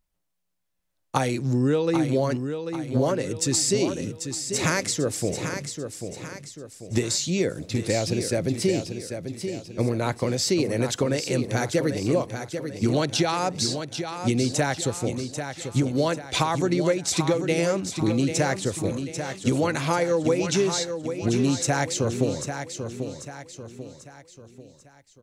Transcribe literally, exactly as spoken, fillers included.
I really I want, really wanted really to, see wanted to see tax reform, tax reform, tax reform this year in two thousand seventeen, and we're not going to see it, and it's going to impact everything. Look, you want jobs, you need tax reform. You want poverty rates to go down, we need tax reform. You want higher wages, we need tax reform.